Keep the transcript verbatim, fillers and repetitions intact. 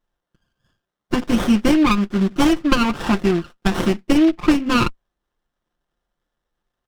Dydy hi ddim ond yn dydd Mawrth heddiw, felly dim cwyno.